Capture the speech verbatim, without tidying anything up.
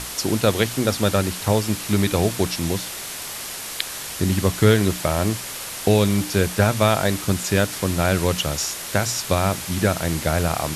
zu unterbrechen, dass man da nicht tausend Kilometer hochrutschen muss, bin ich über Köln gefahren und äh, da war ein Konzert von Nile Rodgers. Das war wieder ein geiler Abend.